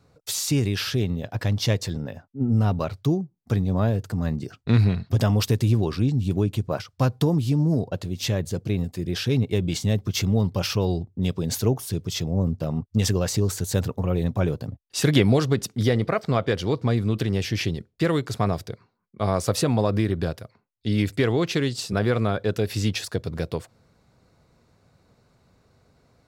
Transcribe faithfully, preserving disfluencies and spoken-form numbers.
все решения окончательные на борту принимает командир. Угу. Потому что это его жизнь, его экипаж. Потом ему отвечать за принятые решения и объяснять, почему он пошел не по инструкции, почему он там не согласился с Центром управления полетами. Сергей, может быть, я не прав, но опять же, вот мои внутренние ощущения. Первые космонавты, совсем молодые ребята. И в первую очередь, наверное, это физическая подготовка.